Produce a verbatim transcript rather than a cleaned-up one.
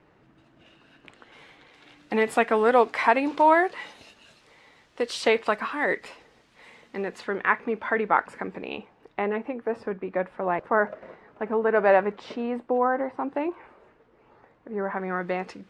And it's like a little cutting board that's shaped like a heart. And it's from Acme Party Box Company. And I think this would be good for like for like a little bit of a cheese board or something. If you were having a romantic